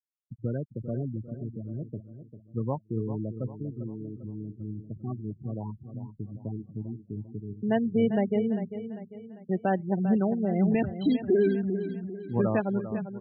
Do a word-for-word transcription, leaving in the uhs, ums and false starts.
Voilà, tu as parlé de site internet. Tu vas voir que la façon de, de, de certains de faire leur article, de faire une police, c'est même des magazines, je ne vais pas dire non, mais merci de, de voilà, faire voilà.